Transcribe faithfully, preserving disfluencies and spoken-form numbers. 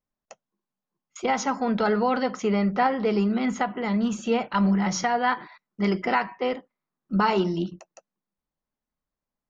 Se halla junto al borde occidental de la inmensa planicie amurallada del cráter Bailly.